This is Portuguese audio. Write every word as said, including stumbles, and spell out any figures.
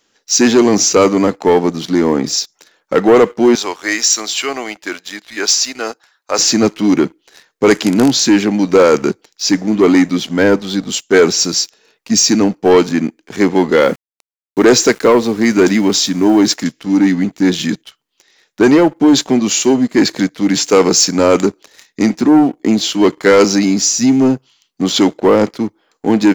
seja lançado na cova dos leões. Agora, pois, ó rei, sanciona o interdito e assina a assinatura, para que não seja mudada, segundo a lei dos medos e dos persas, que se não pode revogar. Por esta causa o rei Dario assinou a escritura e o interdito. Daniel, pois, quando soube que a escritura estava assinada, entrou em sua casa e em cima, no seu quarto, onde